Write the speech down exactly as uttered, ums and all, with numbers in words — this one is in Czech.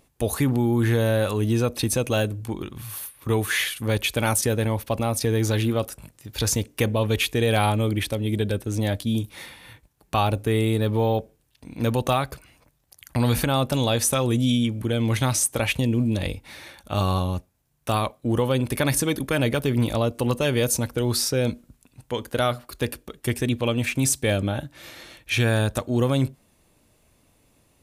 pochybuju, že lidi za třicet let budou ve čtrnácti letech nebo v patnácti letech zažívat přesně kebab ve čtyři ráno, když tam někde jdete z nějaký party nebo, nebo tak. Ono ve finále ten lifestyle lidí bude možná strašně nudnej. Uh, ta úroveň, teďka nechci být úplně negativní, ale tohle je věc, na kterou se, která, ke který podle mě všichni spějeme, že ta úroveň